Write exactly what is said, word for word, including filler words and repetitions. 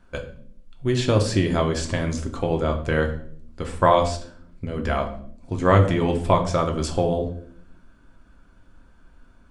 We shall see how he stands the cold out there. The frost, no doubt, will drive the old fox out of his hole.